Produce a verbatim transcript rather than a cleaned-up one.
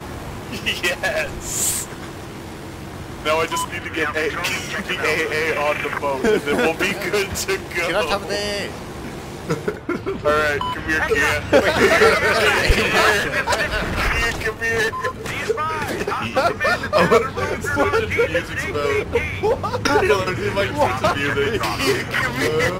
Yes! Now I just need to get a the A A on the boat, and then we'll be good to go. Get on top of there! Alright, come here, Kia. Kia, come here. I'm gonna switch to music's mode. I'm gonna switch to music. Kia, come here.